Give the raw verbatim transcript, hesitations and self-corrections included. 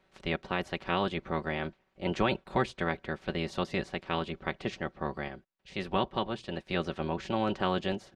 for the Applied Psychology program and Joint Course Director for the Associate Psychology Practitioner program. She is well published in the fields of emotional intelligence,